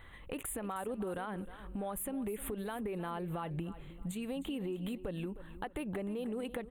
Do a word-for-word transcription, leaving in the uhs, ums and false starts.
ਇੱਕ ਸਮਾਰੋਹ ਦੌਰਾਨ ਮੌਸਮ ਦੇ ਫੁੱਲਾਂ ਦੇ ਨਾਲ ਵਾਢੀ, ਜਿਵੇਂ ਕਿ ਰੇਗੀ ਪੱਲੂ ਅਤੇ ਗੰਨੇ ਨੂੰ ਇਕੱਠੇ